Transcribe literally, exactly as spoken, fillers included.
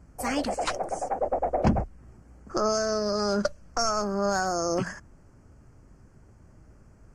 Side effects. Oh, oh, oh.